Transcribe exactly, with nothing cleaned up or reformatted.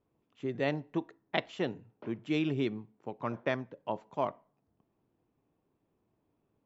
She then took action to jail him for contempt of court.